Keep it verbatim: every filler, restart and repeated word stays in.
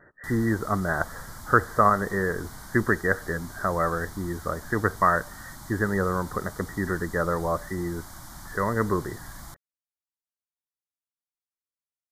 she's a mess. Her son is super gifted, however. He's like super smart. He's in the other room putting a computer together while she's showing her boobies.